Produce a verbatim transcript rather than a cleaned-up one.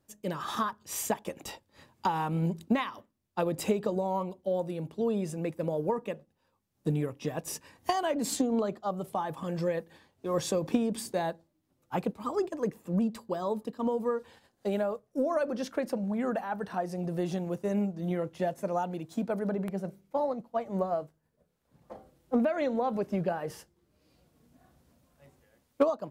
in a hot second. Um, now, I would take along all the employees and make them all work at the New York Jets, and I'd assume like of the five hundred or so peeps that I could probably get like three twelve to come over, you know, or I would just create some weird advertising division within the New York Jets that allowed me to keep everybody, because I've fallen quite in love. I'm very in love with you guys. Thanks, Derek. You're welcome.